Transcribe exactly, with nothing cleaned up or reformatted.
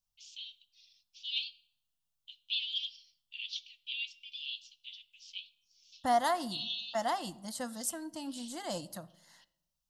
Peraí, peraí, deixa eu ver se eu entendi direito.